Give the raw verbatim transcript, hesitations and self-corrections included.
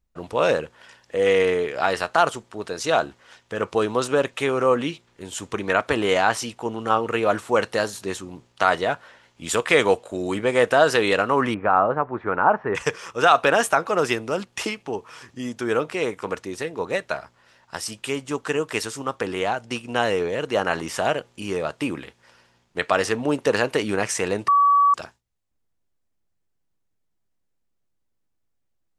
un poder, eh, a desatar su potencial. Pero pudimos ver que Broly, en su primera pelea así con una- un rival fuerte as- de su talla, hizo que Goku y Vegeta se vieran obligados a fusionarse. O sea, apenas están conociendo al tipo y tuvieron que convertirse en Gogeta. Así que yo creo que eso es una pelea digna de ver, de analizar y debatible. Me parece muy interesante y una excelente